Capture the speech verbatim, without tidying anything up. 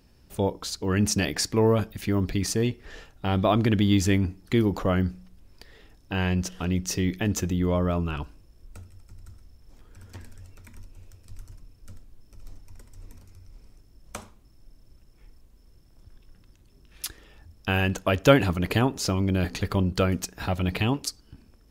Firefox or Internet Explorer if you're on P C, um, but I'm going to be using Google Chrome, and I need to enter the U R L now. And I don't have an account, so I'm going to click on Don't Have an Account.